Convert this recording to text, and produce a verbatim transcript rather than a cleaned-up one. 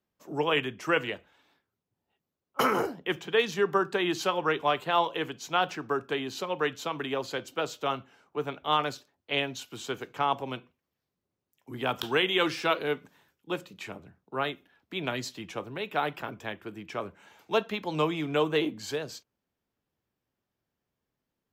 related trivia. If today's your birthday, you celebrate like hell. If it's not your birthday, you celebrate somebody else. That's best done with an honest and specific compliment. We got the radio show. Uh, lift each other, right? Be nice to each other. Make eye contact with each other. Let people know you know they exist.